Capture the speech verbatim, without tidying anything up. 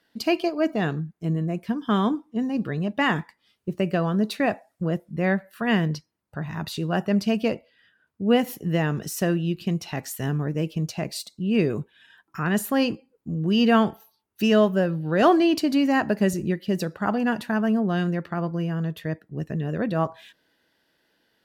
take it with them. And then they come home and they bring it back. If they go on the trip with their friend, perhaps you let them take it with them so you can text them or they can text you. Honestly, we don't feel the real need to do that because your kids are probably not traveling alone. They're probably on a trip with another adult.